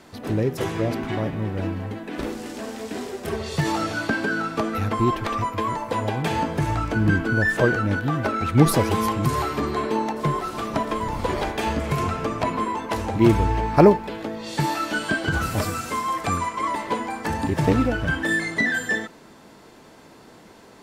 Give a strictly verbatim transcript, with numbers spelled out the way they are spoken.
Blades of grass provide no value. R B to take. Nö, ich bin noch voll Energie. Ich muss das jetzt tun. Lebe. Hallo? Achso. Lebt der wieder? Ja.